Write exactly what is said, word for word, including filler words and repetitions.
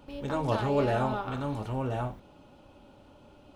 ไม่ต้องขอโทษแล้วไม่ต้องขอโทษแล้ว